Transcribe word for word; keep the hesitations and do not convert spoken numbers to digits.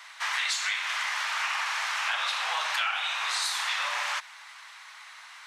pastry. I was more a guy who was, you know,